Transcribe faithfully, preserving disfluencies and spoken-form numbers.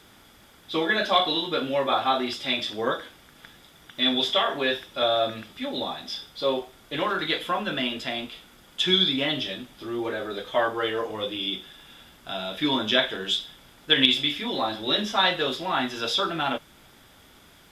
So we're going to talk a little bit more about how these tanks work, and we'll start with um, fuel lines. So in order to get from the main tank to the engine through whatever the carburetor or the uh, fuel injectors, there needs to be fuel lines. Well, inside those lines is a certain amount of